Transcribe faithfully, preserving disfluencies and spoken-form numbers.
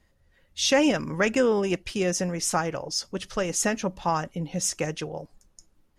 Shayam regularly appears in recitals, which play a central part in his schedule.